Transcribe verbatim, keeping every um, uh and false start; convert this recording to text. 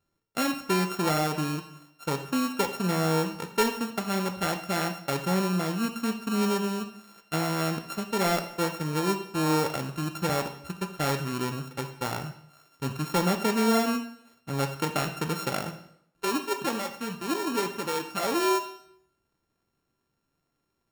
and spirituality. So please get to know the faces behind the podcast by joining my YouTube community and check it out for some really cool and detailed pick a card readings as well. Thank you so much, everyone, and let's get back to the show. Thank you so much for being here today, Kelly.